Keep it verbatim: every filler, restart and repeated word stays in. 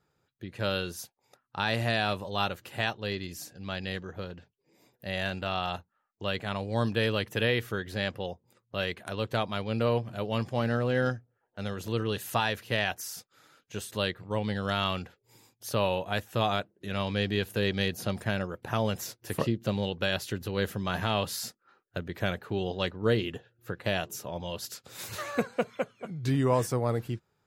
because I have a lot of cat ladies in my neighborhood. And uh, like on a warm day like today, for example, like I looked out my window at one point earlier and there was literally five cats just like roaming around. So I thought, you know, maybe if they made some kind of repellent to for- keep them little bastards away from my house, that'd be kind of cool. Like Raid for cats almost. Do you also want to keep